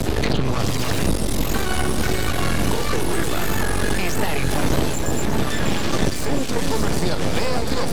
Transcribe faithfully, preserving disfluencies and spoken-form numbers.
Estar informado. Centro Comercial Real de los